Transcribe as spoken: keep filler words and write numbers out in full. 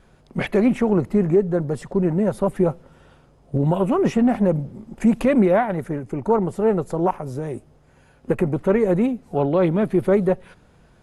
محتاجين شغل كتير جدا، بس يكون النيه صافيه. وما اظنش ان احنا في كيمياء يعني في في الكره المصريه نتصلحها ازاي، لكن بالطريقه دي والله ما في فايده.